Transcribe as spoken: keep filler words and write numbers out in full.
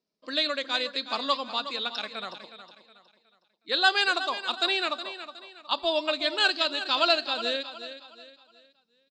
பிள்ளைகளுடைய காரியத்தை பரலோகம் பார்த்து எல்லாம் கரெக்டா நடத்தும், எல்லாமே நடத்தும், அத்தனையும் நடத்தும். அப்போ உங்களுக்கு என்ன இருக்காது? கவலை இருக்காது.